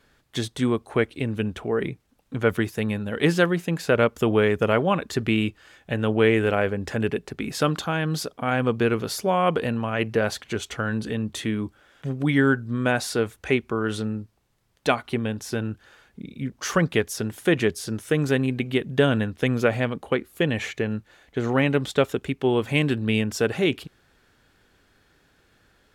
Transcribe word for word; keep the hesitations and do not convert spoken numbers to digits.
just do a quick inventory of everything in there. Is everything set up the way that I want it to be and the way that I've intended it to be? Sometimes I'm a bit of a slob and my desk just turns into weird mess of papers and documents and trinkets and fidgets and things I need to get done and things I haven't quite finished and just random stuff that people have handed me and said, hey,